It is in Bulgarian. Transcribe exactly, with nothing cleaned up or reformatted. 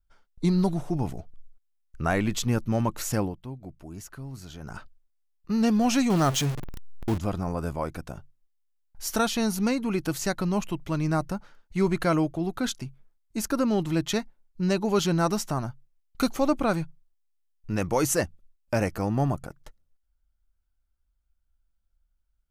И много хубаво. Най-личният момък в селото го поискал за жена. Не може, юначе, отвърнала девойката. Страшен змей долита всяка нощ от планината и обикаля около къщи. Иска да ме отвлече, негова жена да стана. Какво да правя? Не бой се, рекал момъкът.